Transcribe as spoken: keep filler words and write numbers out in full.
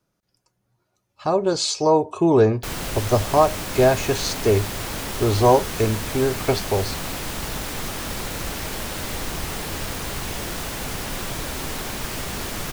How does slow cooling of the hot gaseous state result in pure crystals?